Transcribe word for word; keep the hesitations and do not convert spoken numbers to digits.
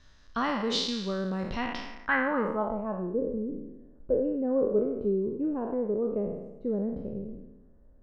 I wish you were my pet. I always love to have you with me, but you know it wouldn't do. You have your little guests to entertain.